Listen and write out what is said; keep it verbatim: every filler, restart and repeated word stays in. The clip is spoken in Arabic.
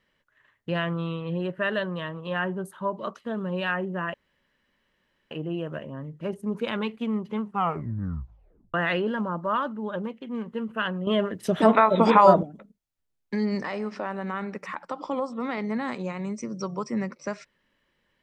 يعني هي فعلا يعني ايه، عايزة صحاب اكتر ما هي عايزة عائلية بقى. يعني تحس ان في اماكن تنفع عيلة مع بعض، واماكن تنفع ان هي صحاب تنفع خارجين مع صحاب. بعض. امم ايوه فعلا عندك حق. طب خلاص، بما اننا يعني انتي بتظبطي انك تسافري